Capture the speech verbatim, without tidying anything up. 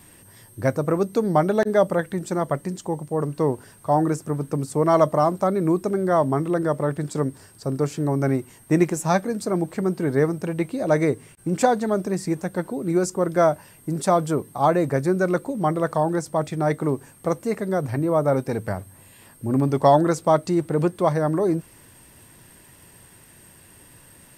గత ప్రభుత్వం మండలంగా ప్రకటించినా పట్టించుకోకపోవడంతో కాంగ్రెస్ ప్రభుత్వం సోనాల ప్రాంతాన్ని నూతనంగా మండలంగా ప్రకటించడం సంతోషంగా ఉందని, దీనికి సహకరించిన ముఖ్యమంత్రి రేవంత్ రెడ్డికి, అలాగే ఇన్ఛార్జి మంత్రి సీతక్కకు, నియోజకవర్గ ఇన్ఛార్జు ఆడే గజేందర్లకు మండల కాంగ్రెస్ పార్టీ నాయకులు ప్రత్యేకంగా ధన్యవాదాలు తెలిపారు. మున్ముందు కాంగ్రెస్ పార్టీ ప్రభుత్వ హయాంలో